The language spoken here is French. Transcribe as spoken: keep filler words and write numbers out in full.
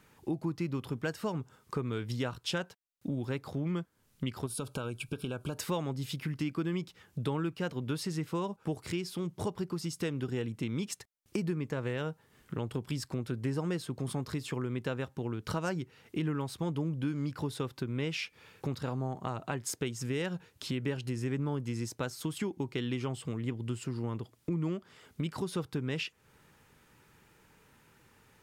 aux côtés d'autres plateformes comme VRChat ou Rec Room. Microsoft a récupéré la plateforme en difficulté économique dans le cadre de ses efforts pour créer son propre écosystème de réalité mixte et de métavers. L'entreprise compte désormais se concentrer sur le métavers pour le travail et le lancement donc de Microsoft Mesh, contrairement à Altspace V R qui héberge des événements et des espaces sociaux auxquels les gens sont libres de se joindre ou non. Microsoft Mesh